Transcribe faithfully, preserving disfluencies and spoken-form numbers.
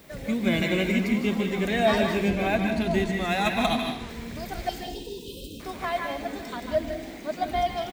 क्यों बहन गलत की चीजें पर दिख रहे हैं अलग जगह में आया दूसरे देश में आया था दूसरा गलत की तू खाए मैं तो खा गया मतलब मैं